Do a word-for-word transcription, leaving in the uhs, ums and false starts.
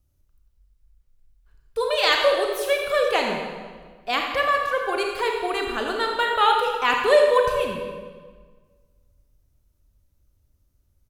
তুমি এত উচ্ছৃঙ্খল কেন? একটা মাত্র পরীক্ষায় পড়ে ভালো নাম্বার পাওয়া কি এতই কঠিন?